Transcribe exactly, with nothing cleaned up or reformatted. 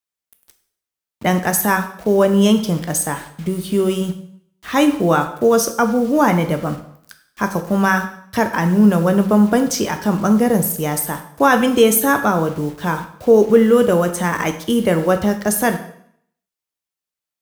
ɗan ƙasa ko wani yankin ƙasa, dukiyoyi, haihuwa ko wasu abubuwa na daban. Haka kuma kar a nuna wani bambanci akan ɓangaren siyasa ko abin da ya saba wa doka ko bullo da wata aƙidar wata ƙasar